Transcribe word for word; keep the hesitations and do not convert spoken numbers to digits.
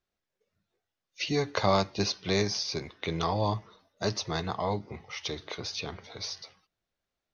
vier K-Displays sind genauer als meine Augen, stellt Christian fest.